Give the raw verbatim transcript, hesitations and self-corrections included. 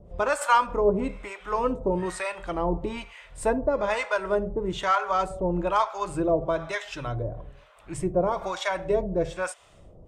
परसराम पुरोहित, पीपलोन, सोनू सेन कनौटी, संताभाई बलवंत विशालवास सोनगरा को जिला उपाध्यक्ष चुना गया। इसी तरह कोषाध्यक्ष दशरथ